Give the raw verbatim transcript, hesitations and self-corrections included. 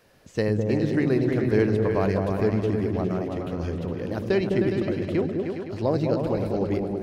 says industry-leading converters providing up to thirty-two bit one ninety-two kilohertz audio. Now thirty-two bit is pretty kill, as long as you got twenty-four bit